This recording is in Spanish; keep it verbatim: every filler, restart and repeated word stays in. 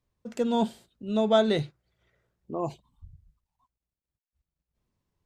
que no, no vale. No.